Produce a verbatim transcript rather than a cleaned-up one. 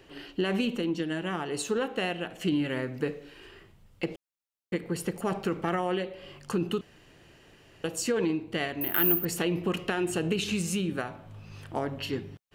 la vita in generale sulla terra finirebbe. E per queste quattro parole, con tutte le relazioni interne, hanno questa importanza decisiva oggi.